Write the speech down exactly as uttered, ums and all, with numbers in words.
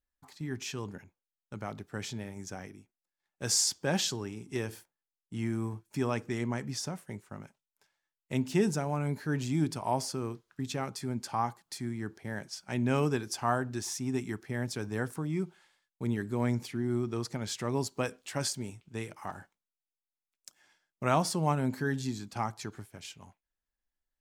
talk to your children about depression and anxiety, especially if you feel like they might be suffering from it. And kids, I want to encourage you to also reach out to and talk to your parents. I know that it's hard to see that your parents are there for you when you're going through those kind of struggles, but trust me, they are. But I also want to encourage you to talk to your professional.